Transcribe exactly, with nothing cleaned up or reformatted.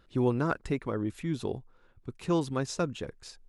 He will not take my refusal, but kills my subjects.